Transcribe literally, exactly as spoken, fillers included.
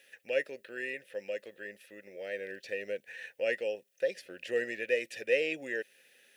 Michael Green from Michael Green Food and Wine Entertainment. Michael, thanks for joining me today. Today we are